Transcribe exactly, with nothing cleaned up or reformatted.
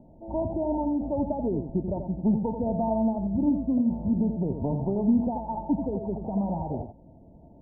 Pokémoni jsou tady. Připrav si svůj pokéball na vzrušující bitvy. Voď bojovníka a utkej se s kamarády.